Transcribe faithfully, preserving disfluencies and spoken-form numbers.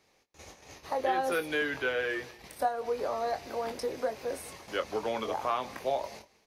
Hey guys. It's a new day. So we are going to breakfast. Yep, we're going to the yeah. Fountain Park.